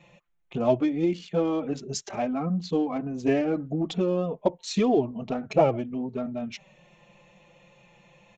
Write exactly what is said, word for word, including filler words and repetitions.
Glaube ich, äh, ist ist Thailand so eine sehr gute Option. Und dann klar, wenn du dann dann